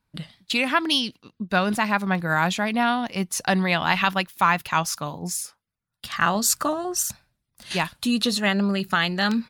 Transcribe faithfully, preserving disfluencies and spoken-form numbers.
Do you know how many bones I have in my garage right now? It's unreal. I have like five cow skulls. Cow skulls? Yeah. Do you just randomly find them?